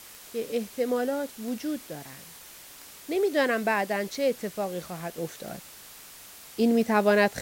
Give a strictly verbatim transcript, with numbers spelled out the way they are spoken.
که احتمالات وجود دارند. نمیدانم بعداً چه اتفاقی خواهد افتاد. این میتواند